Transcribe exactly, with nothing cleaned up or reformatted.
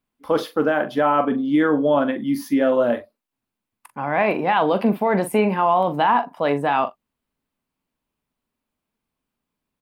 pushed for that job in year one at U C L A. All right. Yeah. Looking forward to seeing how all of that plays out.